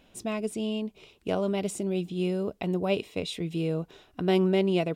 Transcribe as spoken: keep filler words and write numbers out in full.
Magazine, Yellow Medicine Review, and the Whitefish Review, among many other